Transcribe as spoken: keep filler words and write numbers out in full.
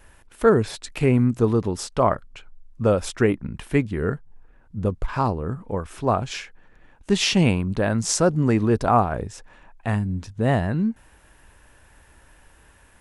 First came the little start, the straightened figure, the pallor or flush, the shamed and suddenly lit eyes, and then